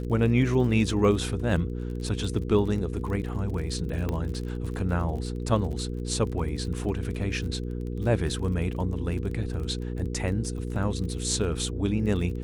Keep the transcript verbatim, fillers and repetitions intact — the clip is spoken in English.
When unusual needs arose for them, such as the building of the great highways and airlines, of canals, tunnels, subways and fortifications, levies were made on the labor ghettos, and tens of thousands of serfs willy-nilly